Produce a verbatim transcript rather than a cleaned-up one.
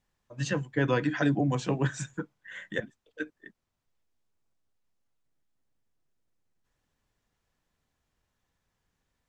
ما عنديش افوكادو، هجيب حليب ام واشربه يعني.